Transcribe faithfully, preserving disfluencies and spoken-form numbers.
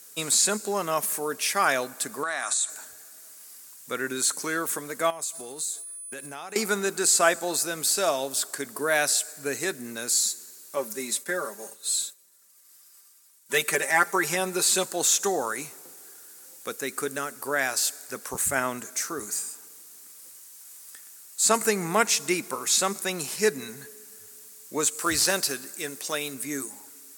seems simple enough for a child to grasp. But it is clear from the Gospels that not even the disciples themselves could grasp the hiddenness of these parables. They could apprehend the simple story, but they could not grasp the profound truth. Something much deeper, something hidden, was presented in plain view.